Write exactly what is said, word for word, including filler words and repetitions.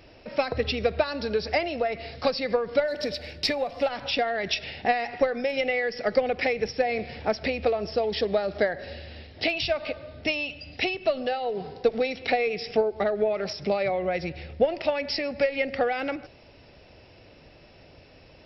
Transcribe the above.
The fact that you've abandoned it anyway because you've reverted to a flat charge uh, where millionaires are going to pay the same as people on social welfare. Taoiseach, the people know that we've paid for our water supply already. one point two billion per annum.